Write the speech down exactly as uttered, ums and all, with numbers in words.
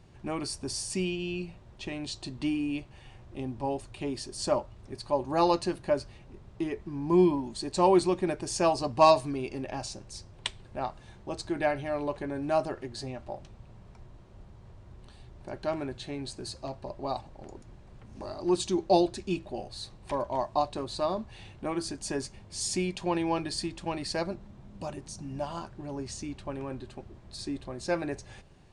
Notice the C changed to D in both cases. So it's called relative because it moves. It's always looking at the cells above me in essence. Now, let's go down here and look at another example. In fact, I'm going to change this up. Well, let's do alt equals for our auto sum. Notice it says C twenty-one to C twenty-seven, but it's not really C twenty-one to C twenty-seven. It's